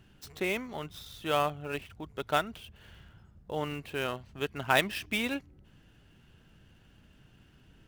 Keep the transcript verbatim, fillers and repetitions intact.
System, uns ja recht gut bekannt. Und ja, wird ein Heimspiel.